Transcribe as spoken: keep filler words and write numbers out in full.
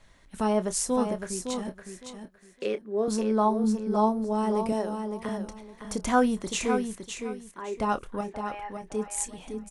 If I ever saw the creature, it was a long, long while ago, and to tell you the truth, I doubt whether I did see him.